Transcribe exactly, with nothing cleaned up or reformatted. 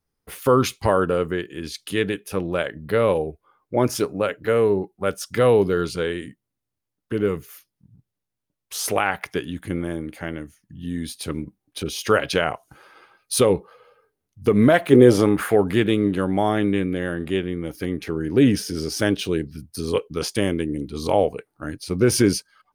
first part of it is get it to let go. Once it let go, lets go, there's a bit of slack that you can then kind of use to, to stretch out. So the mechanism for getting your mind in there and getting the thing to release is essentially the, the standing and dissolving, right? So this is